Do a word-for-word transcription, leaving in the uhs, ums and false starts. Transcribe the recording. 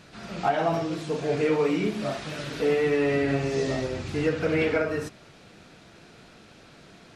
Aí ela nos socorreu aí. É, queria também agradecer